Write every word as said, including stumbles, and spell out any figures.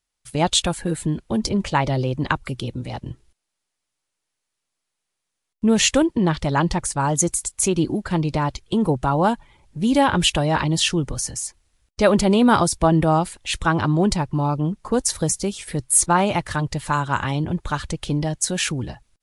Wertstoffhöfen und in Kleiderläden abgegeben werden. Nur Stunden nach der Landtagswahl sitzt C D U-Kandidat Ingo Bauer wieder am Steuer eines Schulbusses. Der Unternehmer aus Bonndorf sprang am Montagmorgen kurzfristig für zwei erkrankte Fahrer ein und brachte Kinder zur Schule.